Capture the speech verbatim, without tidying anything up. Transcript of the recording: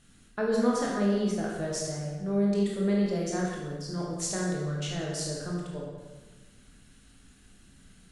I was not at my ease that first day, nor indeed for many days afterwards, notwithstanding my chair was so comfortable.